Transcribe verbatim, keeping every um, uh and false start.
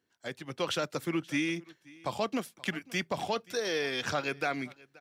הייתי בטוח שאת אפילו תהי פחות, כאילו, תהי פחות חרדה